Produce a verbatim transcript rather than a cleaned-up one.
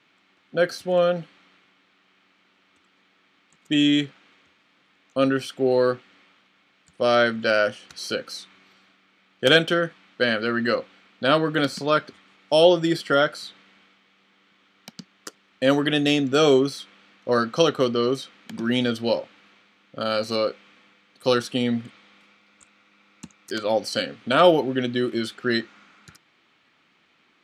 Next one, B underscore five dash six. Hit enter, bam, there we go. Now we're going to select all of these tracks, and we're going to name those, or color code those, green as well. Uh, so color scheme is all the same. Now what we're going to do is create